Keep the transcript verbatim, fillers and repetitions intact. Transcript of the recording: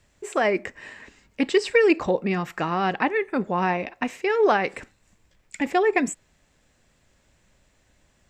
It's like, it just really caught me off guard. I don't know why. I feel like, I feel like I'm